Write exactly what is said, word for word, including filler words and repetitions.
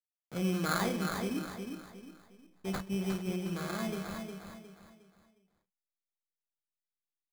Animais, pesquisas de animais.